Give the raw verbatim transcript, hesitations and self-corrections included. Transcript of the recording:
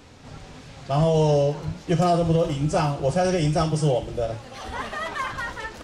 然后又看到这么多营帐，我猜这个营帐不是我们的。